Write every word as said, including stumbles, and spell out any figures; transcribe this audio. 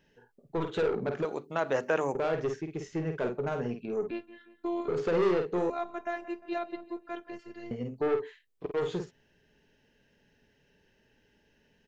कुछ मतलब उतना बेहतर होगा जिसकी किसी ने कल्पना नहीं की होगी। तो सही है, तो आप बताएंगे कि आप इनको कर कैसे रहे हैं, इनको प्रोसेस